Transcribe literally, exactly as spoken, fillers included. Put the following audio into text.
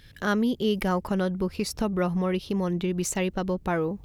আমি এই গাঁওখনত বশিষ্ঠ ব্ৰহ্মঋষি মন্দিৰ বিচাৰি পাব পাৰোঁ